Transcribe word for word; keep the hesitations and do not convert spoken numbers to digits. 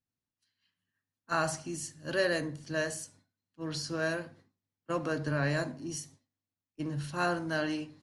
As his relentless pursuer, Robert Ryan is infernally